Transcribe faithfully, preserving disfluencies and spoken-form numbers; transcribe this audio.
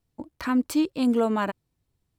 थामथि एंग्ल' मारा